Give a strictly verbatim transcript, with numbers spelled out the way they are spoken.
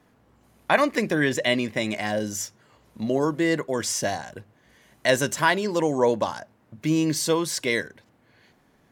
I don't think there is anything as morbid or sad as a tiny little robot being so scared.